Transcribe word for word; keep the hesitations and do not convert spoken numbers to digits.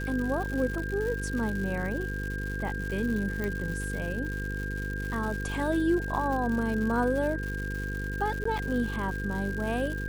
And what were the words, my Mary, that then you heard them say? I'll tell you all, my mother, but let me have my way.